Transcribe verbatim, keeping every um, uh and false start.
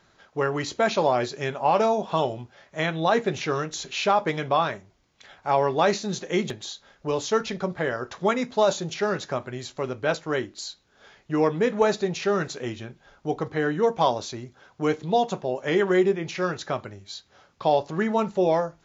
where we specialize in auto, home, and life insurance shopping and buying. Our licensed agents will search and compare twenty plus insurance companies for the best rates. Your Midwest insurance agent will compare your policy with multiple A-rated insurance companies. Call three one four,